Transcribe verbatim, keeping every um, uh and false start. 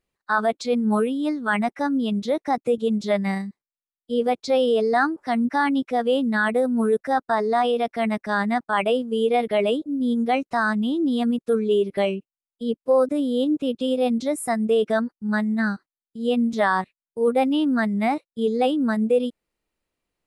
அவற்றின் மொழியில் வணக்கம் என்று கத்துகின்றன. இவற்றை எல்லாம் கண்காணிக்கவே நாடு முழுக்க பல்லாயிரக்கணக்கான படை வீரர்களை நீங்கள் தானே நியமித்துள்ளீர்கள். இப்போது ஏன் திடீரென்று சந்தேகம் மன்னா என்றார். உடனே மன்னர், இல்லை மந்திரி